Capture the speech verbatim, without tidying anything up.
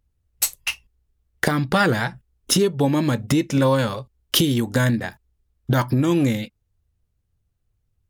Kampala tye boma madit loyo ki Uganda, dok nonge